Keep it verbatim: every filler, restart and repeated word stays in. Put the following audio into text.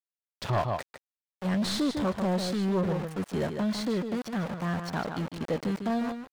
Talk， 杨氏头壳是以我们自己的方式分享大小议题的地方。